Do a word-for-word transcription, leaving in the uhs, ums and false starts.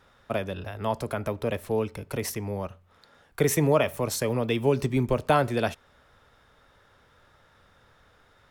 del noto cantautore folk Christy Moore. Christy Moore è forse uno dei volti più importanti della